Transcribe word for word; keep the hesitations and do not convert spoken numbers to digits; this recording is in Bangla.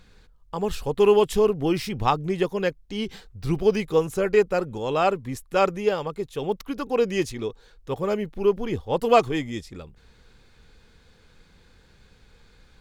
আমার সতেরো বছর বয়সী ভাগ্নি যখন একটি ধ্রুপদী কন্সার্টে তার গলার বিস্তার দিয়ে আমাকে চমৎকৃত করে দিয়েছিল, তখন আমি পুরোপুরি হতবাক হয়ে গিয়েছিলাম।